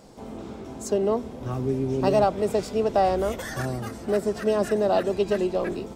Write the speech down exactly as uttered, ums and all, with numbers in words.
सुनो, हाँ अगर आपने सच नहीं बताया ना, हाँ। मैं सच में यहाँ से नाराज होके चली जाऊंगी।